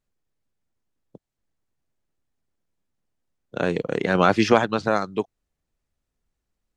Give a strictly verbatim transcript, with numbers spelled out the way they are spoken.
ايوه، يعني ما فيش واحد مثلا عندكم